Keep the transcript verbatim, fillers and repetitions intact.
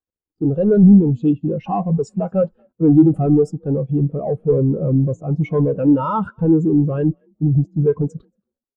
so ein Rendern hin, dann stehe ich wieder scharf, aber es flackert. Und in jedem Fall muss ich dann auf jeden Fall aufhören, ähm, was anzuschauen, weil danach kann es eben sein, wenn ich mich zu sehr konzentriere,